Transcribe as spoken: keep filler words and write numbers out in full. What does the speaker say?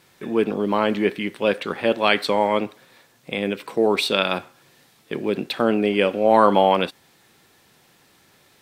It wouldn't remind you if you've left your headlights on, and of course uh, it wouldn't turn the alarm on